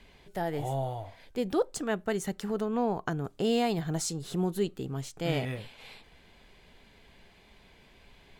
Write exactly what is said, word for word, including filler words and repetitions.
です。でどっちもやっぱり先ほど の, あの エーアイ の話に紐づいていまして、え